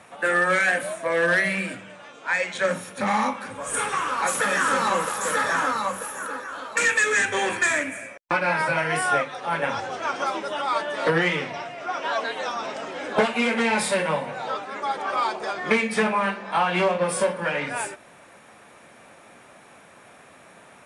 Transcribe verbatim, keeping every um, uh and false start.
The referee. I just talk. Stop! Stop! Stop! Baby, we movements. Honor and respect. Honor. Real. But hear me, I say now. Benjamin, all you have a surprise.